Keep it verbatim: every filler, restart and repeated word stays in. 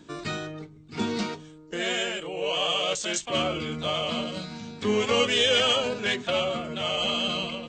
Pero haces falta tu novia lejana.